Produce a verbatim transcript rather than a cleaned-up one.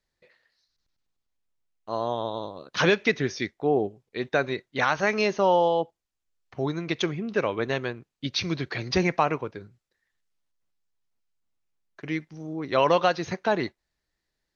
어, 가볍게 들 수 있고, 일단은 야상에서 보이는 게 좀 힘들어. 왜냐면 이 친구들 굉장히 빠르거든. 그리고 여러 가지 색깔이